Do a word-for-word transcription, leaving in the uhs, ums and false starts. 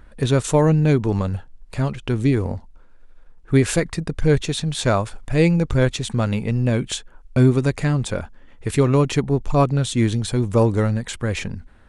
is a foreign nobleman, Count de Ville, who effected the purchase himself, paying the purchase money in notes over the counter, if your lordship will pardon us using so vulgar an expression.